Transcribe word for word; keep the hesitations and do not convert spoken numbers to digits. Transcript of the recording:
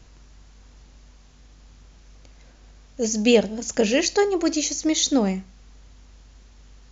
сбер расскажи что нибудь еще смешное